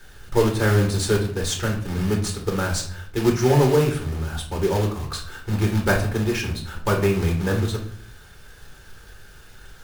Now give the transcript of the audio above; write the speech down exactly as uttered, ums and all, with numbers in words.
Proletarians asserted their strength in the midst of the mass. They were drawn away from the mass by the oligarchs and given better conditions by being made members of